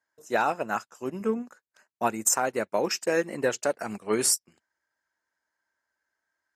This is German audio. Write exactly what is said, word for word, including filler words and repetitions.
Kurz Jahre nach Gründung war die Zahl der Baustellen in der Stadt am größten.